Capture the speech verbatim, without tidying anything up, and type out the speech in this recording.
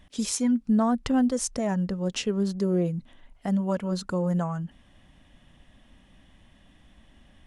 He seemed not to understand what she was doing and what was going on.